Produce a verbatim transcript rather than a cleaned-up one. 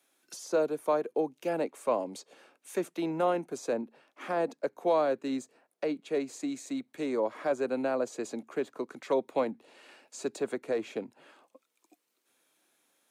certified organic farms. fifty-nine percent had acquired these H A C C P, or Hazard Analysis and Critical Control Point certification.